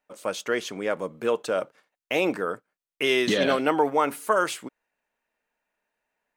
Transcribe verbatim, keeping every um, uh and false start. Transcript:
frustration. We have a built up anger is, yeah. you know, number one, first,